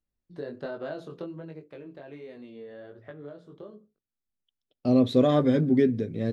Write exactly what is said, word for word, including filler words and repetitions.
انت انت بهاء سلطان بما انك اتكلمت عليه يعني، آه، بتحب بهاء سلطان؟ انا بصراحه بحبه جدا يعني.